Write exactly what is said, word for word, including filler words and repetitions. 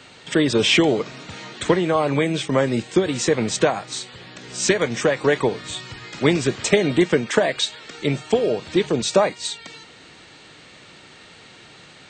Trees are short. twenty-nine wins from only thirty-seven starts. Seven track records. Wins at ten different tracks in four different states.